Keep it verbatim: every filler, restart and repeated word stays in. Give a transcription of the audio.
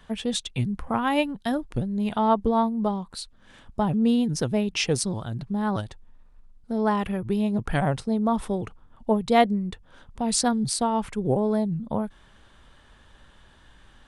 artist in prying open the oblong box by means of a chisel and mallet, the latter being apparently muffled or deadened by some soft woolen or